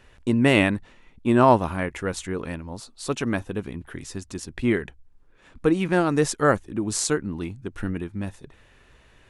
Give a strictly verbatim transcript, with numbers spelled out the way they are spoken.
In man, in all the higher terrestrial animals, such a method of increase has disappeared. But even on this earth, it was certainly the primitive method.